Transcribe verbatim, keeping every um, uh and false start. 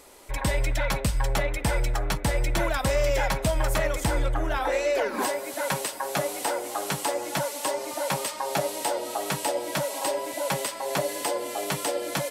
Tú la ves, cómo hacer lo suyo, tú la ves.